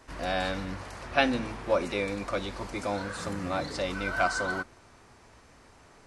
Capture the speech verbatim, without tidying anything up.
Um, depending what you're doing, because you could be going to something like, say, Newcastle.